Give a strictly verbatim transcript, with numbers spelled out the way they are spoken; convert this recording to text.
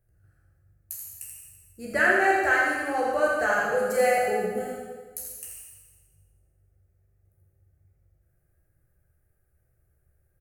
Ìdá mẹ́ta nínú ọgọ́ta ó jẹ́ ogún.